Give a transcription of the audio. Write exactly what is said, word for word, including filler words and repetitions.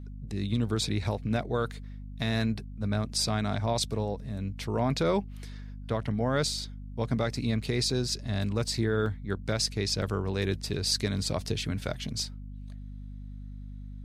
the University Health Network, and the Mount Sinai Hospital in Toronto. Doctor Morris, welcome back to E M Cases, and let's hear your best case ever related to skin and soft tissue infections.